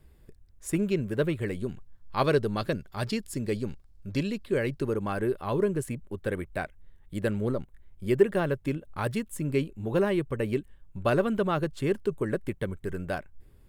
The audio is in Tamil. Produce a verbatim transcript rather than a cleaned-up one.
சிங்கின் விதவைகளையும் அவரது மகன் அஜித் சிங்கையும் தில்லிக்கு அழைத்து வருமாறு அவுரங்கசீப் உத்தரவிட்டார், இதன் மூலம் எதிர்காலத்தில் அஜித் சிங்கை முகலாயப் படையில் பலவந்தமாகச் சேர்த்துக் கொள்ளத் திட்டமிட்டிருந்தார்.